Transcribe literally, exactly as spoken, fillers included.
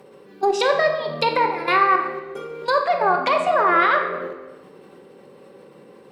お外に行ってたなら僕のお菓子は？